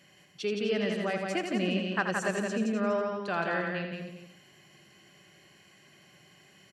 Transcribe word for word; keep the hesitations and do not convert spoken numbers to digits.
J B and his wife Tiffany have a seventeen-year-old daughter named